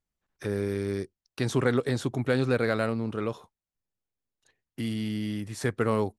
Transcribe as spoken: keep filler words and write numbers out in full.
eh, que en su, relo- en su cumpleaños le regalaron un reloj. Y dice, pero